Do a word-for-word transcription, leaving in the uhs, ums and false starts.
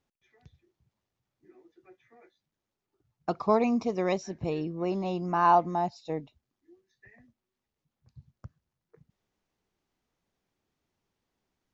According to the recipe, we need mild mustard.